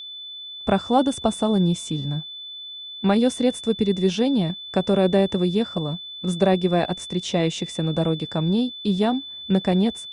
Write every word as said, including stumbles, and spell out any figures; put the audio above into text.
Прохлада спасала не сильно. Мое средство передвижения, которое до этого ехало, вздрагивая от встречающихся на дороге камней и ям, наконец,